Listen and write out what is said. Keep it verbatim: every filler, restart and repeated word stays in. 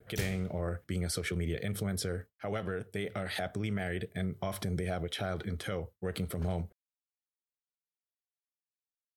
marketing or being a social media influencer. However, they are happily married and often they have a child in tow working from home.